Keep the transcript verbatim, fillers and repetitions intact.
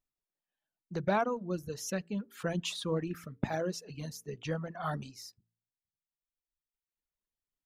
The battle was the second French sortie from Paris against the German armies.